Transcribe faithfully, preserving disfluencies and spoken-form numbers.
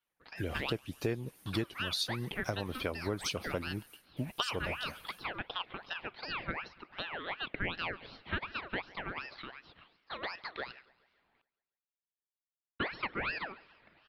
Leur capitaine guette mon signe avant de faire voile sur Falmouth ou sur Dunkerque.